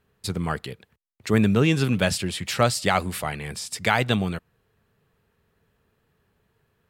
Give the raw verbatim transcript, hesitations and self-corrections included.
of the market. Join the millions of investors who trust Yahoo Finance to guide them on their